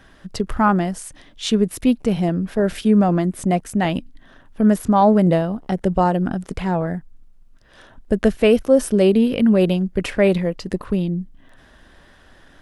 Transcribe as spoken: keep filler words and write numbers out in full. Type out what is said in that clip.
to promise she would speak to him for a few moments next night from a small window at the bottom of the tower. But the faithless lady-in-waiting betrayed her to the queen.